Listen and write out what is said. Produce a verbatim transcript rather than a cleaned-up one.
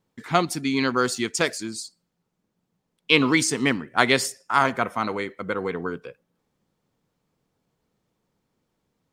to come to the University of Texas in recent memory. I guess I got to find a way, a better way to word that.